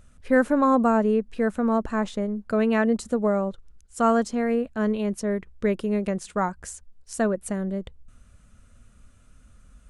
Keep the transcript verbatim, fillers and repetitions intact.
Pure from all body, pure from all passion, going out into the world, solitary, unanswered, breaking against rocks. So it sounded.